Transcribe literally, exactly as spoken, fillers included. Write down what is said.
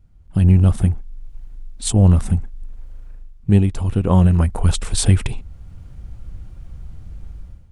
I knew nothing, saw nothing, merely tottered on in my quest for safety.